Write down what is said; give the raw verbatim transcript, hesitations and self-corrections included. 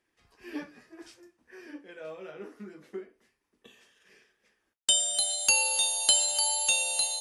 Era ahora, ¿no? Después.